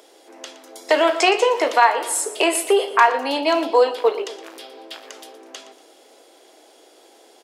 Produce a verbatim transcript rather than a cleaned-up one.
The rotating device is the aluminium bull pulley.